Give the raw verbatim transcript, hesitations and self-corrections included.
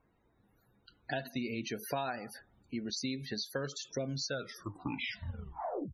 At the age of five, he received his first drum set.